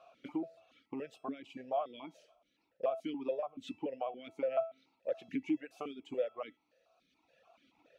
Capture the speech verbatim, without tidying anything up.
for inspiration in my life. I feel with the love and support of my wife Anna, I can contribute further to our great